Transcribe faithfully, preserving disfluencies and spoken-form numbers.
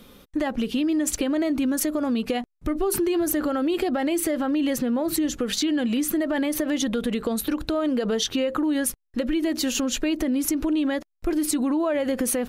dhe aplikimin në skemën e ndihmës ekonomike. Përpos ndihmës ekonomike, banesa e familjes me mosi është përfshirë në listën e banesave që do të rikonstruktohen nga Bashkia e Krujës dhe pritet që shumë shpejt të nisin punimet për të siguruar edhe kësaj